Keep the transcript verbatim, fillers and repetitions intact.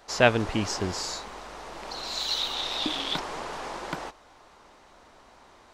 Seven pieces.